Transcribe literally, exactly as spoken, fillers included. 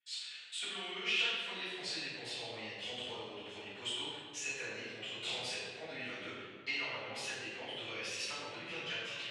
Selon eux, chaque foyer français dépensera en moyenne trente-trois euros de produits postaux cette année contre trente-sept en deux mille vingt-deux et normalement cette dépense devrait rester stable en deux mille vingt-quatre.